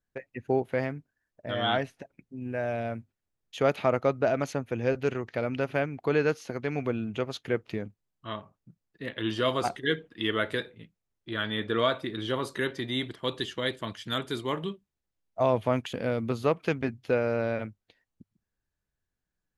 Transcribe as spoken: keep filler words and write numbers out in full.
فوق، فاهم؟ آه تمام. عايز تعمل آه شوية حركات بقى مثلا في الهيدر والكلام ده، فاهم؟ كل ده تستخدمه بالجافا سكريبت يعني. اه، الجافا ع- سكريبت يبقى كده. يعني دلوقتي الجافا سكريبت دي بتحط شوية فانكشناليتيز برضو. اه فانكشن، آه بالظبط. بت آه